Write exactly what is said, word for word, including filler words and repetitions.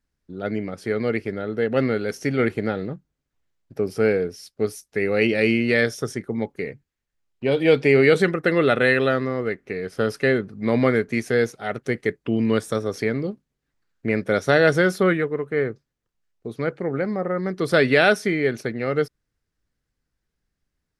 la animación original de, bueno, el estilo original, ¿no? Entonces, pues te digo, ahí, ahí ya es así como que, yo, yo te digo, yo siempre tengo la regla, ¿no? De que, ¿sabes qué? No monetices arte que tú no estás haciendo. Mientras hagas eso, yo creo que, pues no hay problema realmente. O sea, ya si el señor es